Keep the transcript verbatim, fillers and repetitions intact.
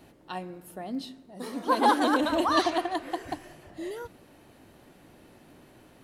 I'm French, as you can. What? No.